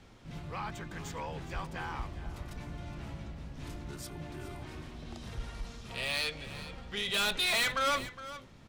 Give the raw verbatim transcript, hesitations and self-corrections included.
Roger, Control. Delta out. This'll do. And we got the hammer of